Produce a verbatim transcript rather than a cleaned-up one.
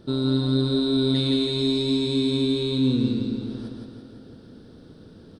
الضالين